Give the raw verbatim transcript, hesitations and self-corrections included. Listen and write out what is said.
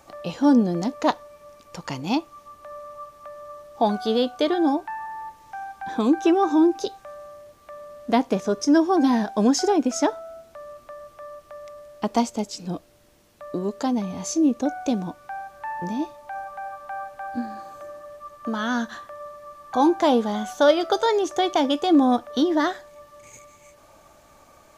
絵本の中とかね。本気で言ってるの？本気も本気。だってそっちの方が面白いでしょ。私たちの動かない足にとってもね。うん、まあ今回はそういうことにしといてあげてもいいわ。